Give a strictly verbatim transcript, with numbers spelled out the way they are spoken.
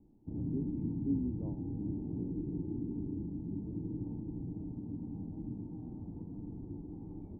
This she soon resolved to extinguish.